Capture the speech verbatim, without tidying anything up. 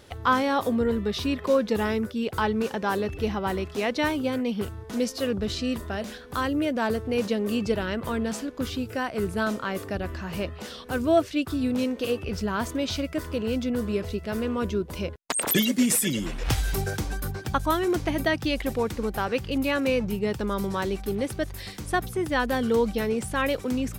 आया उमरुल बशीर को जराइम की आलमी अदालत के हवाले किया जाए या नहीं? मिस्टर बशीर पर आलमी अदालत ने जंगी जराइम और नस्ल कुशी का इल्ज़ाम आयद कर रखा है और वो अफ्रीकी यूनियन के एक इजलास में शिरकत के लिए जनूबी अफ्रीका में मौजूद थे। बी बी सी अक़वाम मुत्तहिदा की एक रिपोर्ट के मुताबिक इंडिया में दीगर तमाम ममालिक की निस्बत सबसे ज़्यादा लोग यानी साढ़े उन्नीस